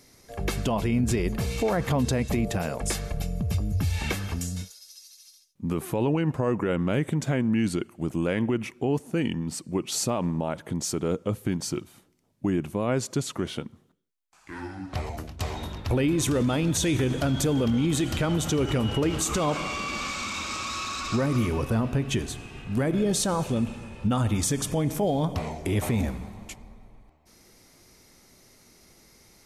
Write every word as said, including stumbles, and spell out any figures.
N Z for our contact details. The following program may contain music with language or themes which some might consider offensive. We advise discretion. Please remain seated until the music comes to a complete stop. Radio without pictures. Radio Southland, ninety-six point four F M.